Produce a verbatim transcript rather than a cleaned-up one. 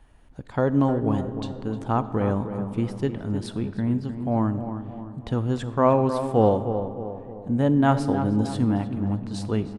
The cardinal went to the top rail and feasted on the sweet grains of corn until his craw was full, and then nestled in the sumac and went to sleep.